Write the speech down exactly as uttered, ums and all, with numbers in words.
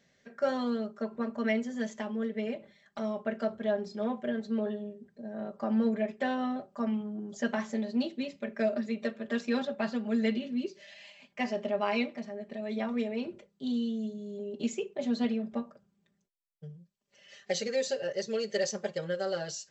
Que, que quan comences a estar molt bé, uh, perquè aprens, no? Aprens molt uh, com moure-te, com se passen els nervis, perquè a l'interpretació se passen molt de nervis, que se treballen, que s'han de treballar, òbviament, i, i sí, això seria un poc. Mm-hmm. Això que dius és molt interessant perquè una de les